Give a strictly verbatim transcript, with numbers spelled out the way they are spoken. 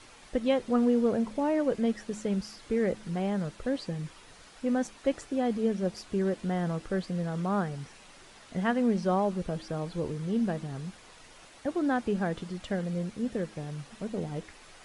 But yet when we will inquire what makes the same spirit man or person, we must fix the ideas of spirit, man, or person in our minds, and having resolved with ourselves what we mean by them, it will not be hard to determine in either of them, or the like,